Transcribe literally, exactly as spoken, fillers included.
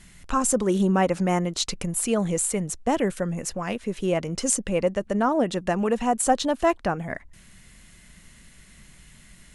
Possibly he might have managed to conceal his sins better from his wife if he had anticipated that the knowledge of them would have had such an effect on her.